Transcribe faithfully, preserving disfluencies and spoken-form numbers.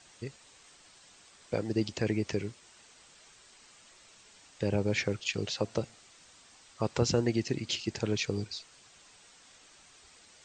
Ben bir de gitarı getiririm. Beraber şarkı çalarız. Hatta hatta sen de getir, iki gitarla çalarız.